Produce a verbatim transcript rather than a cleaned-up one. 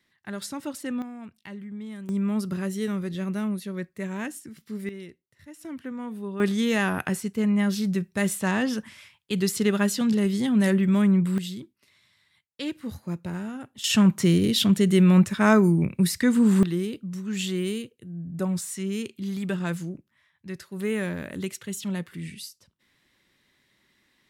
Alors sans forcément allumer un immense brasier dans votre jardin ou sur votre terrasse, vous pouvez très simplement vous relier à à cette énergie de passage et de célébration de la vie en allumant une bougie et pourquoi pas chanter, chanter des mantras ou ou ce que vous voulez, bouger, danser, libre à vous de trouver, heu, l'expression la plus juste.